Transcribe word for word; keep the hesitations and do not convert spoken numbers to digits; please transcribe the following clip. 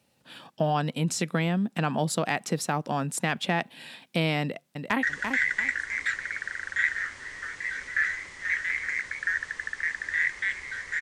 on Instagram, and I'm also at Tiff South on Snapchat. And and I, I, I